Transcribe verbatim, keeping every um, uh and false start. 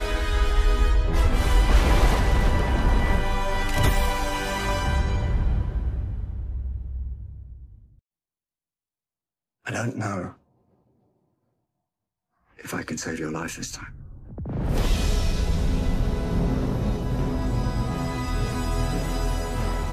I don't know if I can save your life this time.